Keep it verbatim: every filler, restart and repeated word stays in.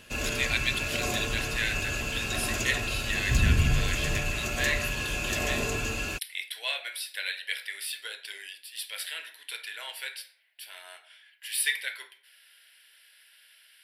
Et admettons que la liberté à ta copine, c'est elle qui, euh, qui arrive à gérer ton mec, entre guillemets. Et toi, même si t'as la liberté aussi, bah, il, il se passe rien, du coup, toi t'es là en fait, tu sais que ta copine...